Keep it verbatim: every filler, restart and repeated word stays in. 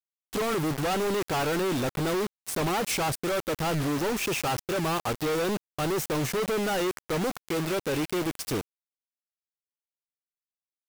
ત્રણ વિદ્વાનોને કારણે લખનઉ સમાજશાસ્ત્ર તથા નૃવંશશાસ્ત્રમાં અધ્યયન અને સંશોધનના એક પ્રમુખ કેન્દ્ર તરીકે વિકસ્યું.